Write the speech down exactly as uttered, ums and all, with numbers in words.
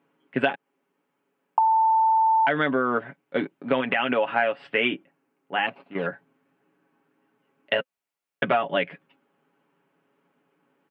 because I I remember going down to Ohio State last year, and about like